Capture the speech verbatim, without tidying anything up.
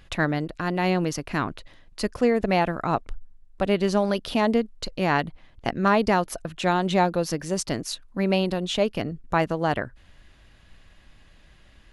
determined on Naomi's account to clear the matter up, but it is only candid to add that my doubts of John Jago's existence remained unshaken by the letter.